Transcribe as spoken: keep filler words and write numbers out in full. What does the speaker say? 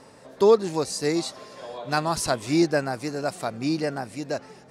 todos vocês na nossa vida, na vida da família, na vida